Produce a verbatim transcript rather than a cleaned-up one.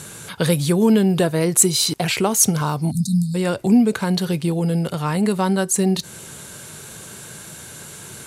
Regionen der Welt sich erschlossen haben und in neue, unbekannte Regionen reingewandert sind.